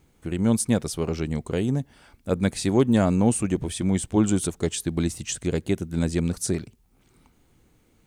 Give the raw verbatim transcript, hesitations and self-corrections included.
времен снято с вооружения Украины, однако сегодня оно, судя по всему, используется в качестве баллистической ракеты для наземных целей.